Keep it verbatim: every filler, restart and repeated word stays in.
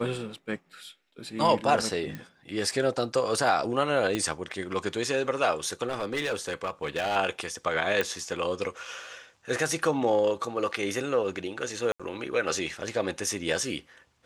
todos esos aspectos. Entonces sí, No, lo parce. recomiendo. Y es que no tanto, o sea, uno no analiza, porque lo que tú dices es verdad. Usted con la familia, usted puede apoyar, que este paga eso y este lo otro. Es casi como, como lo que dicen los gringos y eso de roomie. Bueno, sí, básicamente sería así.